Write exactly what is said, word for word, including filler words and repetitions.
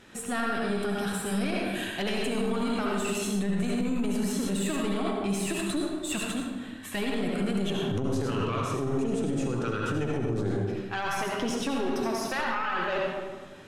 Slam est incarcérée, elle a été ébranlée par le suicide de détenus, mais aussi de surveillants, et surtout, surtout, Faïd la connaît déjà. Donc c'est l'impasse, aucune solution alternative n'est proposée. Alors cette question de transfert, hein, elle va être